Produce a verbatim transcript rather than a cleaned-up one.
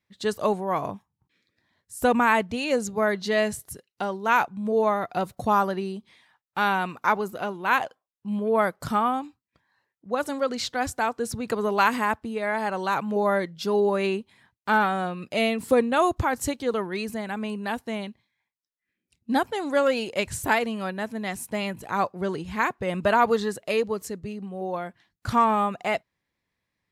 just overall. So my ideas were just a lot more of quality. Um, I was a lot more calm. Wasn't really stressed out this week. I was a lot happier. I had a lot more joy. Um, and for no particular reason, I mean, nothing, nothing really exciting or nothing that stands out really happened, but I was just able to be more calm at